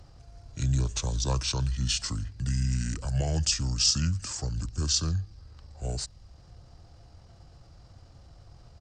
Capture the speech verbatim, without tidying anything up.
in your transaction history the amount you received from the person or